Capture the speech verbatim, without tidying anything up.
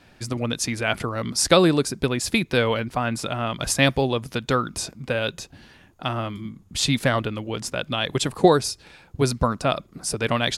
He's the one that sees after him. Scully looks at Billy's feet, though, and finds um, a sample of the dirt that um, she found in the woods that night, which, of course, was burnt up. So they don't actually